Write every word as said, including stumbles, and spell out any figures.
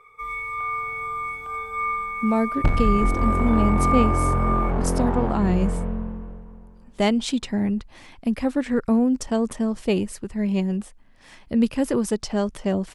Margaret gazed into the man's face with startled eyes. Then she turned and covered her own telltale face with her hands, and because it was a telltale